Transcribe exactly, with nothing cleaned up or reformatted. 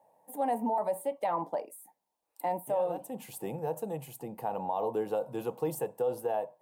This one is more of a sit-down place. And so yeah, that's interesting. That's an interesting kind of model. There's a there's a place that does that